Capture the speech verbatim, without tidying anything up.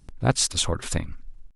That's the sort of thing.